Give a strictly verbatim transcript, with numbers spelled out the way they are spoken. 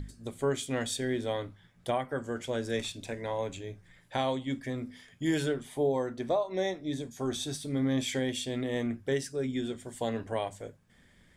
the first in our series on Docker virtualization technology, how you can use it for development, use it for system administration, and basically use it for fun and profit.